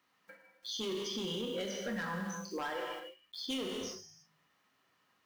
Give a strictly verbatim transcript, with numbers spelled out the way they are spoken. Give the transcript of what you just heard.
Q T is pronounced like cute.